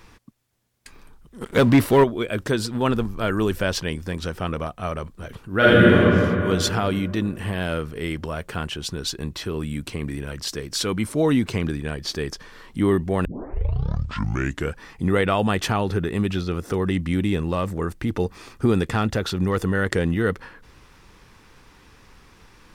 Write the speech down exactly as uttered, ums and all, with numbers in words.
Uh, before, because one of the uh, really fascinating things I found about out of uh, read was how you didn't have a black consciousness until you came to the United States. So before you came to the United States, you were born in Jamaica, and you write, all my childhood images of authority, beauty, and love were of people who, in the context of North America and Europe,